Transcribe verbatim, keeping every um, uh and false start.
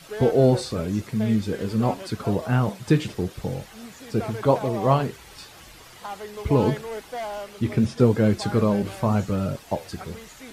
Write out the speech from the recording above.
but also you can use it as an optical out digital port. So if you've got the right plug, you can still go to good old fibre optical.